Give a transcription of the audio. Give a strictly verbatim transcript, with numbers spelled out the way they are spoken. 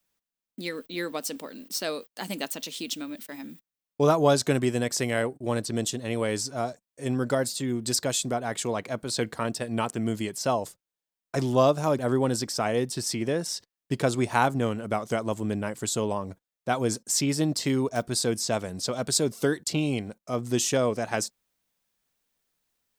you're you're what's important. So I think that's such a huge moment for him. Well, that was going to be the next thing I wanted to mention anyways. Uh, in regards to discussion about actual like episode content and not the movie itself, I love how like, everyone is excited to see this because we have known about Threat Level Midnight for so long. That was season two, episode seven. So episode thirteen of the show that has